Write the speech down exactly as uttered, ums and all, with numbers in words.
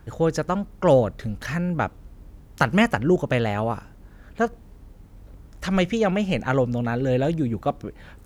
ควรจะต้องโกรธถึงขั้นแบบตัดแม่ตัดลูกกันไปแล้วอะแล้วทำไมพี่ยังไม่เห็นอารมณ์ตรงนั้นเลยแล้วอยู่ๆก็